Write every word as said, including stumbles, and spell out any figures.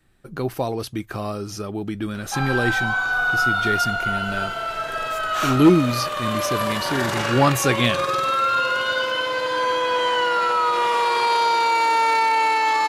go follow us because uh, we'll be doing a simulation to see if Jason can uh, lose in the seven-game series once again.